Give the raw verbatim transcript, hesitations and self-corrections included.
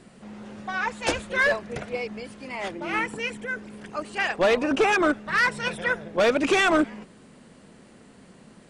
Bye, sister. You don't appreciate Michigan Avenue. Bye, sister. Oh, shut up. Wave to the camera. Bye, sister. Wave at the camera.